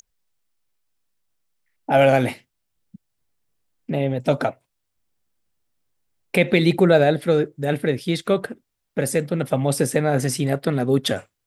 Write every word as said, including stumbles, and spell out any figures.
A ver, dale. Me, me toca. ¿Qué película de Alfred, de Alfred Hitchcock presenta una famosa escena de asesinato en la ducha?